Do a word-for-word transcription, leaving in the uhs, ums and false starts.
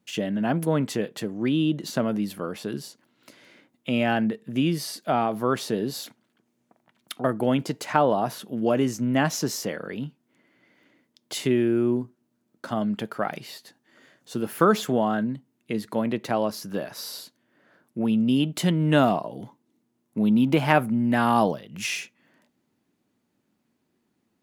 And I'm going to, to read some of these verses. And these uh, verses are going to tell us what is necessary to come to Christ. So the first one is going to tell us this. We need to know, we need to have knowledge